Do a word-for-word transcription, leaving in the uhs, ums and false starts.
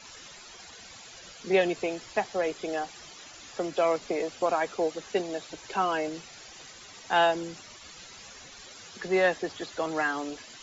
The only thing separating us from Dorothy is what I call the thinness of time, um, because the Earth has just gone round.